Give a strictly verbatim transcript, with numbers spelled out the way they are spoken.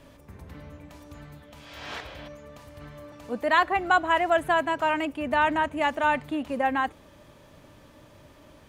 ઉત્તરાખંડમાં ભારે વરસાદના કારણે કેદારનાથ યાત્રા અટકી. કેદારનાથ